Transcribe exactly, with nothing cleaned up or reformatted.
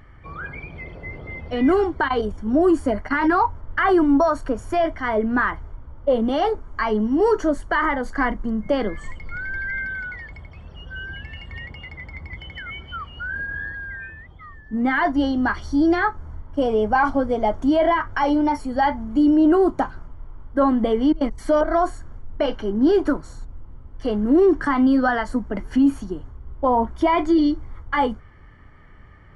En un país muy cercano hay un bosque cerca del mar. En él hay muchos pájaros carpinteros. Nadie imagina que debajo de la tierra hay una ciudad diminuta, donde viven zorros pequeñitos, que nunca han ido a la superficie, porque allí hay